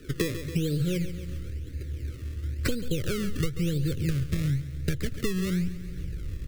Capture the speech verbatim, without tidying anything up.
tuệ nhiều hơn. Con của ông được nhiều ruộng đồng tài và các tư nhân.